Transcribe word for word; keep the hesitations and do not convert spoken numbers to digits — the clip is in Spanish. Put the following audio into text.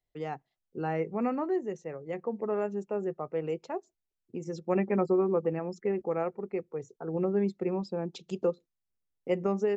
ya, la, bueno, no desde cero, ya compró las estas de papel hechas y se supone que nosotros lo teníamos que decorar porque pues algunos de mis primos eran chiquitos. Entonces,